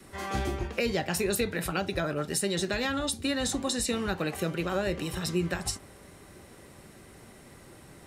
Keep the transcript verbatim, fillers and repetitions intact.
Ella, que ha sido siempre fanática de los diseños italianos, tiene en su posesión una colección privada de piezas vintage.